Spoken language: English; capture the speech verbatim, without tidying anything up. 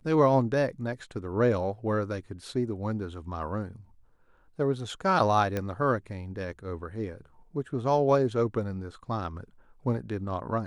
They were on deck next to the rail where they could see the windows of my room. There was a skylight in the hurricane deck overhead, which was always open in this climate when it did not rain.